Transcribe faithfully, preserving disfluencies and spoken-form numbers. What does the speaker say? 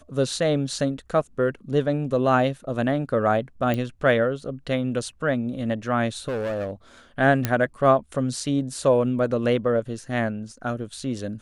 the same Saint Cuthbert, living the life of an anchorite, by his prayers obtained a spring in a dry soil, and had a crop from seed sown by the labor of his hands out of season.